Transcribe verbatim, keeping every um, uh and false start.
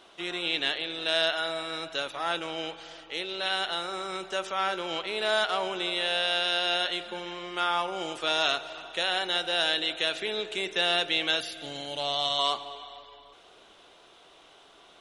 إلا أن تفعلوا إلا أن تفعلوا إلى أوليائكم معروفا كان ذلك في الكتاب مسطورا.